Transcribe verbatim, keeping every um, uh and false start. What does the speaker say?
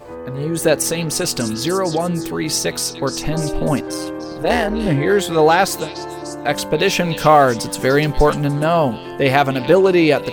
and use that same system, zero, one, three, six, or ten points. Then, here's the last thing. Expedition cards, it's very important to know. They have an ability at the